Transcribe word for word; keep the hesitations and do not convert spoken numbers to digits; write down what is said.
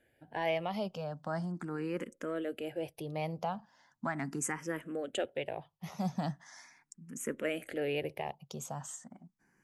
Además de que podés incluir todo lo que es vestimenta, bueno, quizás ya es mucho, pero se puede excluir ca- quizás.